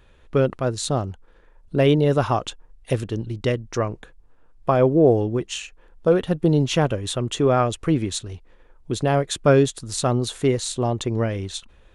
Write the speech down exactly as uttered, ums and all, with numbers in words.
burnt by the sun, lay near the hut, evidently dead drunk, by a wall which, though it had been in shadow some two hours previously, was now exposed to the sun's fierce slanting rays.